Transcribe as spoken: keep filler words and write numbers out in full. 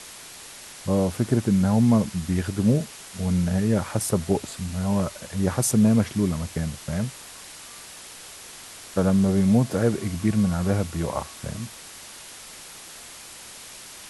اه فكرة ان هما بيخدموه، وان هي حاسة ببؤس، ان هو هي حاسة ان هي مشلولة مكانه، فاهم؟ فلما بيموت عبء كبير من عليها بيقع، فاهم؟